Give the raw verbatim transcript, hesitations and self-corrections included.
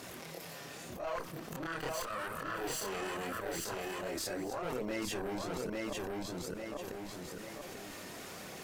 And one of the major reasons, the major reasons, the major reasons that